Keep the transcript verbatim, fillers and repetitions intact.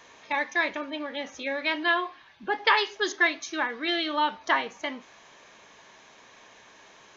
character. I don't think we're going to see her again, though. But Dice was great, too. I really loved Dice. And